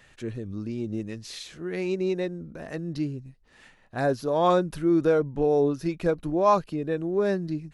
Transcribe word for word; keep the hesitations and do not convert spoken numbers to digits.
after him, leaning and straining and bending, as on through their bowls he kept walking and wending,